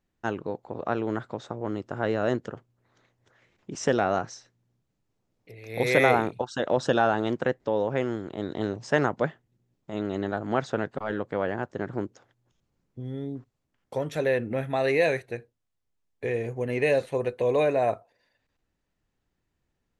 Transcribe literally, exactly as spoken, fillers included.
algo, co- algunas cosas bonitas ahí adentro y se la das. O se la dan, ¡Ey! o se, o se la dan entre todos en, en, en la cena, pues, en, en el almuerzo, en el que, vay- lo que vayan a tener juntos. Mm, cónchale, no es mala idea, ¿viste? Eh, es buena idea, sobre todo lo de la,